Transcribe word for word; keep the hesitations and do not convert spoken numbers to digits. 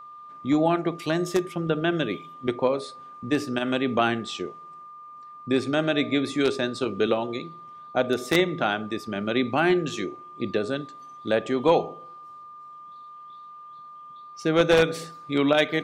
You want to cleanse it from the memory because this memory binds you. This memory gives you a sense of belonging. At the same time, this memory binds you, it doesn't let you go. So whether you like it